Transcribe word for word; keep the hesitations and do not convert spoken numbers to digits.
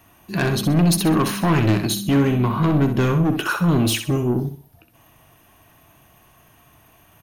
as Minister of Finance during Mohammad Daoud Khan's rule.